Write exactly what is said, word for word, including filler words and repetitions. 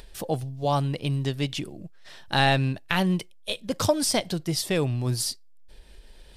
of one individual. Um, and it, the concept of this film was